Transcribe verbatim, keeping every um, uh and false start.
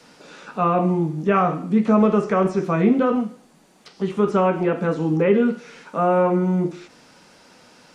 Ähm, ja, wie kann man das Ganze verhindern? Ich würde sagen, ja, personell. Ähm,